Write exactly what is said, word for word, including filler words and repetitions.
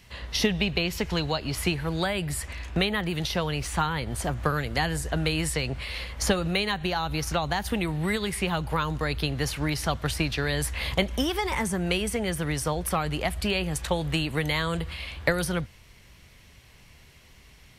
should be basically what you see. Her legs may not even show any signs of burning. That is amazing. So it may not be obvious at all. That's when you really see how groundbreaking this RECELL procedure is. And even as amazing as the results are, the F D A has told the renowned Arizona